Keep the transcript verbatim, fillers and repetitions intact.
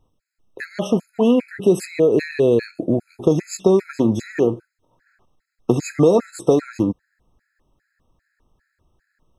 Eu acho ruim que esse, é, o que a gente tem hoje em dia, a gente menos tem hoje em dia.